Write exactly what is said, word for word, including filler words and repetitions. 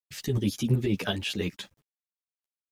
den richtigen Weg einschlägt.